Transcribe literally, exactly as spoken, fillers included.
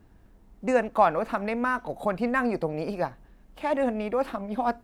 เดือนก่อนว่าทำได้มากกว่าคนที่นั่งอยู่ตรงนี้อีกอะแค่เดือนนี้ด้วยทำยอด